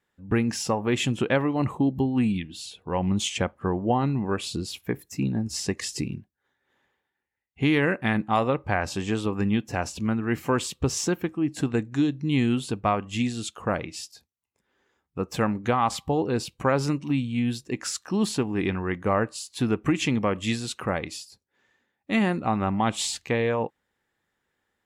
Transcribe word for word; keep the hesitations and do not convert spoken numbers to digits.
brings salvation to everyone who believes. Romans chapter one, verses fifteen and sixteen. Here and other passages of the New Testament refer specifically to the good news about Jesus Christ. The term gospel is presently used exclusively in regards to the preaching about Jesus Christ, and on a much scale